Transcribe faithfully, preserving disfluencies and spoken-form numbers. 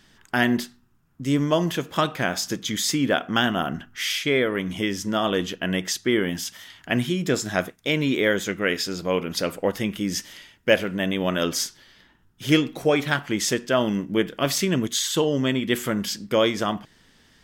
And the amount of podcasts that you see that man on sharing his knowledge and experience, and he doesn't have any airs or graces about himself or think he's better than anyone else. He'll quite happily sit down with, I've seen him with so many different guys on,